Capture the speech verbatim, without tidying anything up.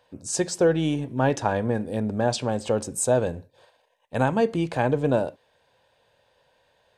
six thirty my time, and, and the mastermind starts at seven. And I might be kind of in a